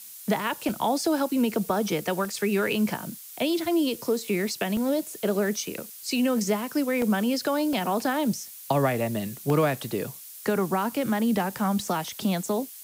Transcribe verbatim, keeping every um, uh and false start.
The app can also help you make a budget that works for your income. Anytime you get close to your spending limits, it alerts you, so you know exactly where your money is going at all times. All right, I'm in. What do I have to do? Go to rocketmoney.com slash cancel,